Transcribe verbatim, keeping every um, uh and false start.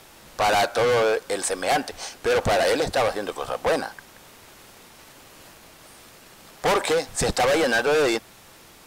para todo el semejante, pero para él estaba haciendo cosas buenas, porque se estaba llenando de dinero.